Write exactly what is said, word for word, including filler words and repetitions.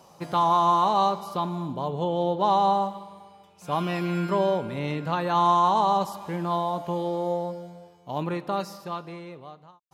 संभवो वा समेन्द्रो मेधया स्पृणोतो अमृतस्य देवधा।